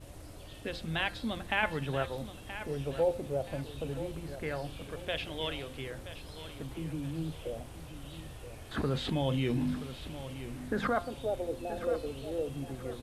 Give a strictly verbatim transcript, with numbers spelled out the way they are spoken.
This maximum average level is the voltage reference for the D B scale for professional audio gear, the D B U scale. It's with a small u. This reference level is not rated zero D B U.